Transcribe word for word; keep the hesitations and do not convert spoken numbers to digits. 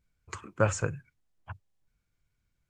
Personne.